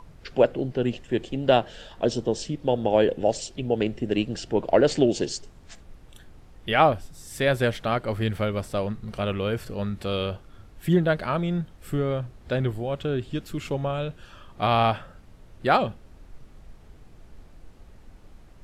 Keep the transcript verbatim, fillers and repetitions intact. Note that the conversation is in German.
Sportunterricht für Kinder. Also da sieht man mal, was im Moment in Regensburg alles los ist. Ja, sehr, sehr stark auf jeden Fall, was da unten gerade läuft. Und äh, vielen Dank, Armin, für deine Worte hierzu schon mal. Äh, ja.